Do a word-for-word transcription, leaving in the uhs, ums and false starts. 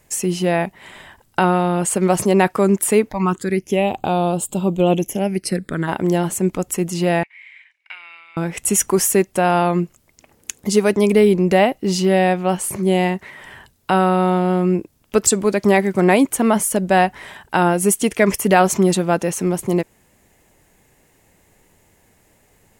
si, že uh, jsem vlastně na konci po maturitě uh, z toho byla docela vyčerpaná a měla jsem pocit, že uh, chci zkusit uh, život někde jinde, že vlastně uh, potřebuji tak nějak jako najít sama sebe a zjistit, kam chci dál směřovat. Já jsem vlastně ne...